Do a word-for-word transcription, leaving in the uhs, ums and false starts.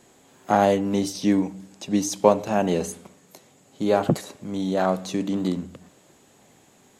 I need you to be spontaneous. He asked me out to Din Din.